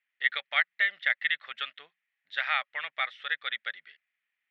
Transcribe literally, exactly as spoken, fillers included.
ଏକ part time ଚାକିରି ଖୋଜନ୍ତୁ ଯାହା ଆପଣ ପାର୍ଶ୍ୱରେ କରିପାରିବେ।